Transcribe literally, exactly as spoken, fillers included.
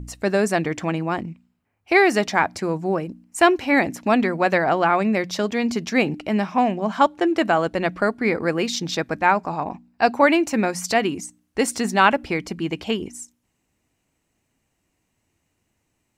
for those under twenty-one. Here is a trap to avoid. Some parents wonder whether allowing their children to drink in the home will help them develop an appropriate relationship with alcohol. According to most studies, this does not appear to be the case.